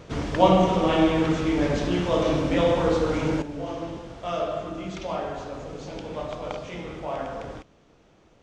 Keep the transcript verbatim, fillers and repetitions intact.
One for the Miami University Men's Ski Club in the male chorus version, and one uh, for these choirs, uh, for the Central Bucks West Chamber Choir.